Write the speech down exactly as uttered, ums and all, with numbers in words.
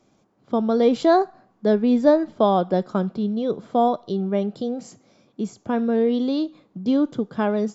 for Malaysia the reason for the continued fall in rankings is primarily due to currency